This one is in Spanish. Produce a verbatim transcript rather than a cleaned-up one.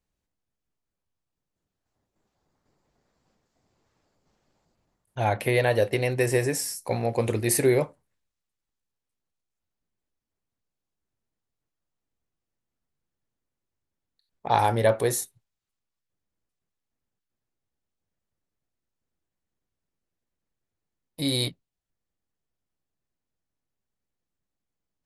Ah, qué bien, allá tienen D C S como control distribuido. Ah, mira, pues, y